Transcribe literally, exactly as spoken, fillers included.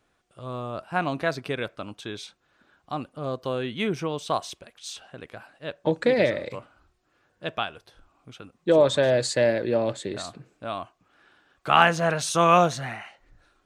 uh, hän on käsikirjoittanut siis an, uh, toi Usual Suspects, eli e, okei. Okay. Epäilyt. Se joo, se, se, joo, siis. Joo, joo. Kaiser Soze.